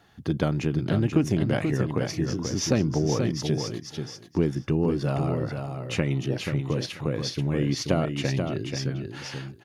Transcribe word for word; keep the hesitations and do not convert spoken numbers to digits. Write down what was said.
the dungeon. The dungeon. And the good thing and about HeroQuest is it's the same board. It's just, it's just where the doors are, are changes from quest to quest, and where you start changes. changes and, and